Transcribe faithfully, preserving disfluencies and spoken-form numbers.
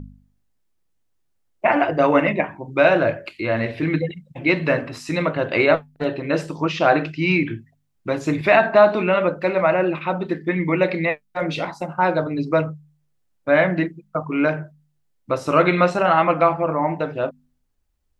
لا لا، ده هو نجح، خد بالك، يعني الفيلم ده نجح جدا. انت السينما كانت ايام كانت الناس تخش عليه كتير، بس الفئه بتاعته اللي انا بتكلم عليها اللي حبت الفيلم بيقول لك ان هي مش احسن حاجه بالنسبه لهم. فاهم؟ دي الفكره كلها. بس الراجل مثلا عمل جعفر العمدة، مش عارف